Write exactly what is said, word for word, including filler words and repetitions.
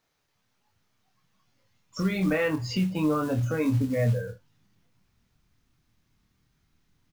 Three men sitting on a train together.